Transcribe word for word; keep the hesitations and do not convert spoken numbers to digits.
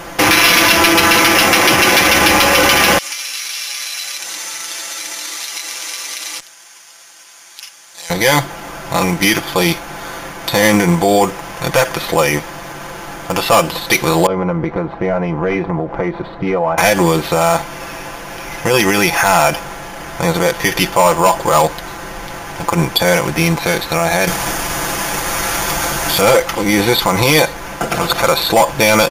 There we go. Hung beautifully turned and bored adapter sleeve. I decided to stick with aluminum because the only reasonable piece of steel I had was uh, really really hard. I think it was about fifty-five Rockwell. I couldn't turn it with the inserts that I had. So we'll use this one here. Let's cut a slot down it.